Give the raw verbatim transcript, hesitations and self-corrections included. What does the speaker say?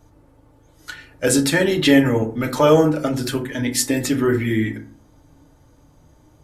As Attorney General, McClelland undertook an extensive review